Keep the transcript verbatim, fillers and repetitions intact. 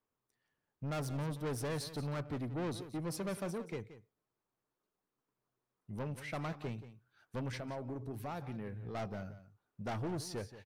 nas mãos do exército não é perigoso? E você vai fazer o quê? Vamos chamar quem? Vamos chamar o grupo Wagner, lá da, da Rússia,